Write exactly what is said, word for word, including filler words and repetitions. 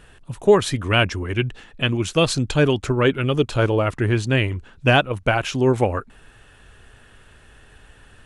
Of course he graduated, and was thus entitled to write another title after his name, that of Bachelor of Art.